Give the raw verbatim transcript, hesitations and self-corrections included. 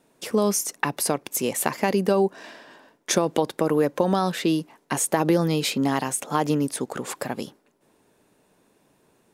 rýchlosť absorpcie sacharidov, čo podporuje pomalší a stabilnejší nárast hladiny cukru v krvi.